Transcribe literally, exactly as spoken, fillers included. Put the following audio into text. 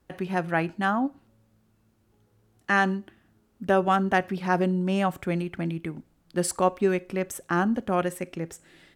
that we have right now and the one that we have in May of twenty twenty-two, the Scorpio eclipse and the Taurus eclipse.